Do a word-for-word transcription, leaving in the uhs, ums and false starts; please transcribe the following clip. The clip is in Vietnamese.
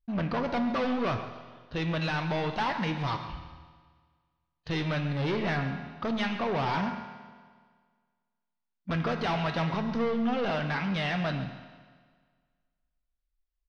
Mình có cái tâm tu rồi thì mình làm Bồ Tát niệm Phật, thì mình nghĩ rằng có nhân có quả. Mình có chồng mà chồng không thương, nói lời nặng nhẹ mình,